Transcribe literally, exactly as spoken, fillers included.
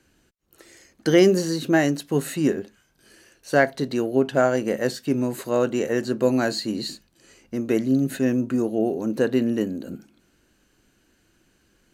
»Drehen Sie sich mal ins Profil«, sagte die rothaarige Eskimo-Frau, die Else Bongers hieß, im Berlin-Filmbüro Unter den Linden.